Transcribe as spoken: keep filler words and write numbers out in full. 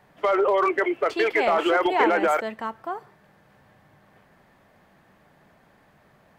पर और उनके मुस्तकबिल के साथ जो है वो खेला जा रहा है। आपका